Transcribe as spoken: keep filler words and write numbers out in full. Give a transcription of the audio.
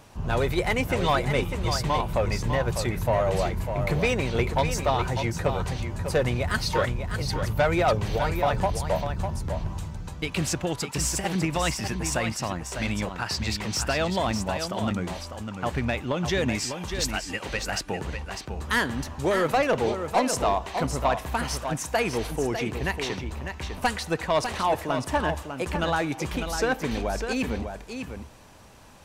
Now if you're anything like me, your smartphone is never too far away, and conveniently OnStar has you covered, turning your Astra into its very own Wi-Fi hotspot. It can support up to seven devices at the same time, meaning your passengers can stay online whilst on the move, helping make long journeys just that little bit less boring. And where available, OnStar can provide fast and stable four G connection. Thanks to the car's powerful antenna, it can allow you to keep surfing the web even